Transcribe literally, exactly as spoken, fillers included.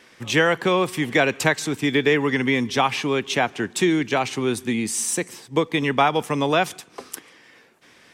Jericho, if you've got a text with you today, we're going to be in Joshua chapter two. Joshua is the sixth book in your Bible from the left.